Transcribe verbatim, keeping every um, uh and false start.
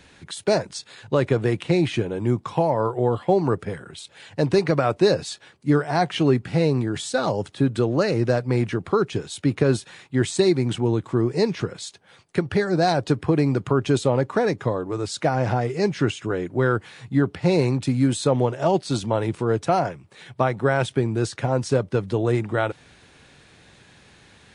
expense, like a vacation, a new car, or home repairs. And think about this. You're actually paying yourself to delay that major purchase because your savings will accrue interest. Compare that to putting the purchase on a credit card with a sky-high interest rate where you're paying to use someone else's money for a time. By grasping this concept of delayed gratification,